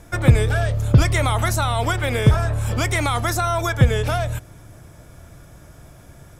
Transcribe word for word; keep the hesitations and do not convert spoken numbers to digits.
Whipping it. Look at my wrist, how I'm whipping it. Look at my wrist, how I'm whipping it.